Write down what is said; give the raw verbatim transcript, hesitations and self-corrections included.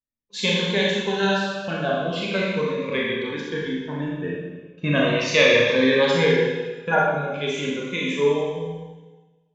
Siento que ha hecho cosas con la música y con el reguetón específicamente que nadie se había atrevido a hacer. O sea, como que siento que hizo